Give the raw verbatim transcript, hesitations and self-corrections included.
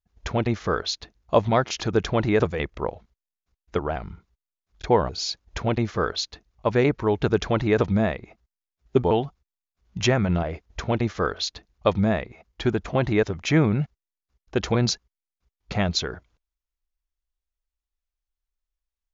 twenty-first of March to the twentieth of April. The Ram, Taurus, twenty-first of April to the twentieth of May. The Bull, Gemini, twenty-first of May to the twentieth of June. The Twins, Cancer.